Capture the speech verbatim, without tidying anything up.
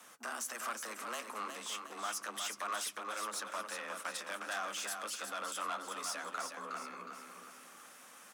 Da, asta e foarte necum, deci cu mască și panaș și pe gură nu se poate face treaba. De-aia au și spus că doar în zona gurii se ia în calcul